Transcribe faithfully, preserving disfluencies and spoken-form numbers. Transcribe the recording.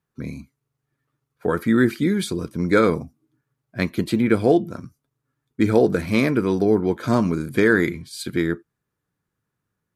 me. For if you refuse to let them go, and continue to hold them, behold, the hand of the Lord will come with very severe